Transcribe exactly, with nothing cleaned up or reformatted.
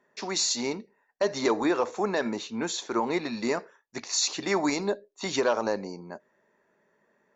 wis sin ad d-yawi ɣef unamek n usefru ilelli deg tsekliwin tigraɣlanin.